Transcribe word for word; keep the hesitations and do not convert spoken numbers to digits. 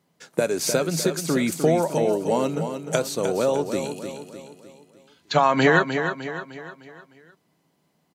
That is seven six three, four oh one, S O L D. Tom here. Tom here.